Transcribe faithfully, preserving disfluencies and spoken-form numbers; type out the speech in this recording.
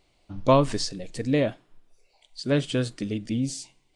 above the selected layer. So let's just delete these